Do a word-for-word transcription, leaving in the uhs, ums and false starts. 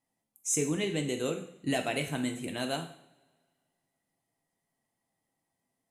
Según el vendedor, la pareja mencionada